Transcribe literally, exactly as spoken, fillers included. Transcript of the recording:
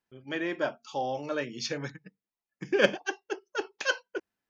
ไม่ได้แบบท้องอะไรอย่างงี้ใช่ไหม